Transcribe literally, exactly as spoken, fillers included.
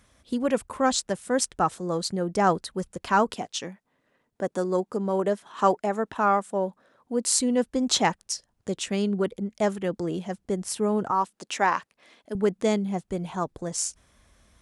He would have crushed the first buffaloes, no doubt, with the cowcatcher. But the locomotive, however powerful, would soon have been checked. The train would inevitably have been thrown off the track and would then have been helpless.